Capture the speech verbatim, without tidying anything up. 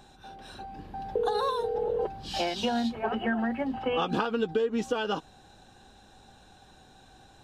Ambulance, what is your emergency? I'm having a baby side of the